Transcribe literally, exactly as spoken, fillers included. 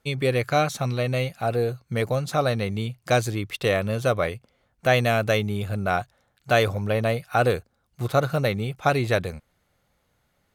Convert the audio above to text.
नि बेरेखा सानलायनाय आरो मेगन सालायनायनि गाज्रि फिथाइयानो जाबाय दायना दायनि होनना दाय हमलायनाय आरो बुथारहोनायनि फारि जादों।